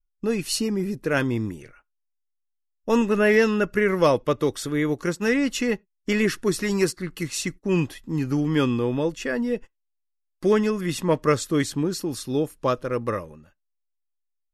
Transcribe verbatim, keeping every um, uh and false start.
но и всеми ветрами мира. Он мгновенно прервал поток своего красноречия и лишь после нескольких секунд недоуменного молчания понял весьма простой смысл слов патера Брауна.